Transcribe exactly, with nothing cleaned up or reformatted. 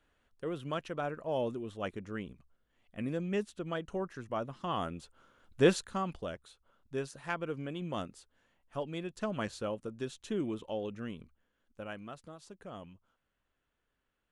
There was much about it all that was like a dream. And in the midst of my tortures by the Hans, this complex, this habit of many months, helped me to tell myself that this too was all a dream, that I must not succumb